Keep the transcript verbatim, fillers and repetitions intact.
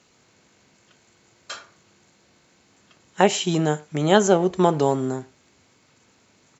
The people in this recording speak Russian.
афина меня зовут мадонна